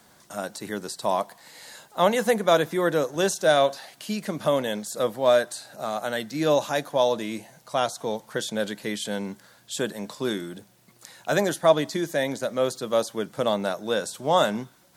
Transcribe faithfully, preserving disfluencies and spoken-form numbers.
uh, to hear this talk. I want you to think about if you were to list out key components of what uh, an ideal, high-quality classical Christian education should include. I think there's probably two things that most of us would put on that list. One